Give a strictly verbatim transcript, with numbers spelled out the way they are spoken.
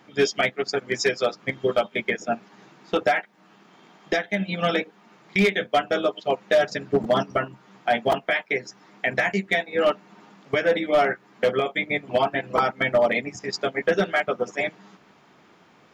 this microservices or Spring Boot application. So that that can, you know, like create a bundle of softwares into one one like one package, and that you can, you know, whether you are developing in one environment or any system, it doesn't matter. The same